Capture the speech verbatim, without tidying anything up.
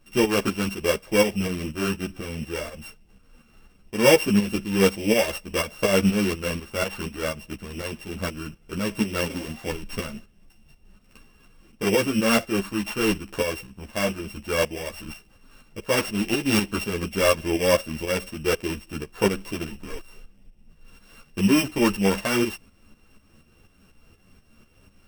still represents about twelve million very good-paying jobs. But it also means that the U S lost about five million manufacturing jobs between nineteen hundred, or nineteen ninety and twenty ten. But it wasn't NAFTA or free trade that caused the preponderance of job losses. Approximately eighty-eight percent of the jobs were lost these last two decades due to productivity growth. The move towards more highly